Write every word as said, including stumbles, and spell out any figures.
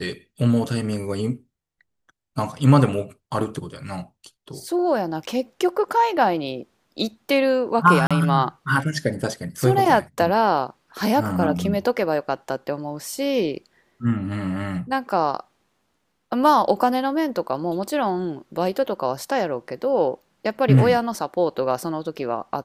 て思うタイミングがい、なんか今でもあるってことやな、きっと。そうやな。結局海外に行ってるわけやん、あ今。あ、あ、確かに確かに、そういうことね。それやったら、早くから決めうんとけばよかったって思うし、うんうんうん。なんか、まあお金の面とかももちろんバイトとかはしたやろうけど、やっぱりうん。親のサポートがその時はあっ